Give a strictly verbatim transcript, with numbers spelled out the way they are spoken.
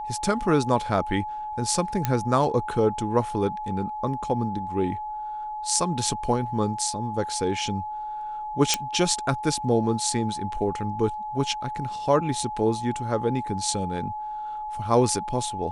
His temper is not happy, and something has now occurred to ruffle it in an uncommon degree. Some disappointment, some vexation, which just at this moment seems important, but which I can hardly suppose you to have any concern in. For how is it possible?